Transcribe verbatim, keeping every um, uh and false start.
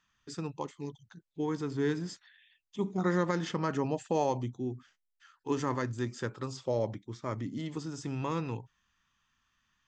Você não pode falar qualquer coisa, às vezes, que o cara já vai lhe chamar de homofóbico, ou já vai dizer que você é transfóbico, sabe? E você diz assim, mano,